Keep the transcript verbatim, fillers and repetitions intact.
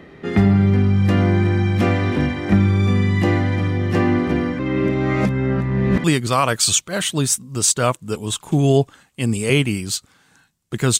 The exotics, especially the stuff that was cool in the eighties, because